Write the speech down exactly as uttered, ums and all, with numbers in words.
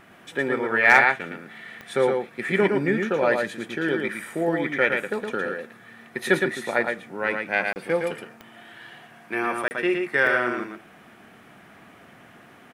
interesting little reaction. So if you don't neutralize this material before you try to filter it, it simply slides right past the filter. Now if I take um,